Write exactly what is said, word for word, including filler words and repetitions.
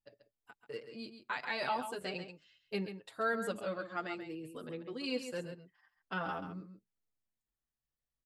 I, I also think in, in terms of overcoming these limiting beliefs and um,